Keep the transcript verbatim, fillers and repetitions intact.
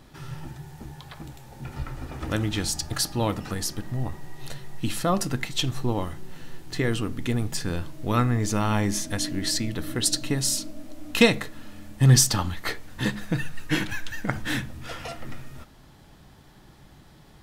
Let me just explore the place a bit more. He fell to the kitchen floor. Tears were beginning to well in his eyes as he received a first kiss, kick in his stomach.